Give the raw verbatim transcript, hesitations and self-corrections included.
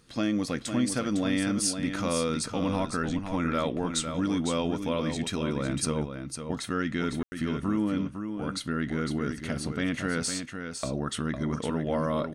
playing was like twenty-seven lands because Omenhawker, as you pointed out, works really well with a lot of these utility lands. So works very good with Field of Ruin, works very good with Castle Bantress, uh, works very good with Otawara